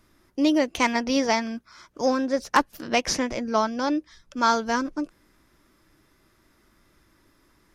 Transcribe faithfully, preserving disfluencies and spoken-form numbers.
Nigel Kennedy seinen Wohnsitz abwechselnd in London, Malvern und